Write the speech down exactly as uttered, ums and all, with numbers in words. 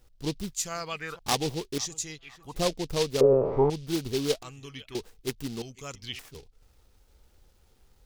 প্রতীচ্ছায়াবাদের আবহ এসেছে। কোথাও কোথাও যেমন সমুদ্রের ঢেউয়ে আন্দোলিত একটি নৌকার দৃশ্য।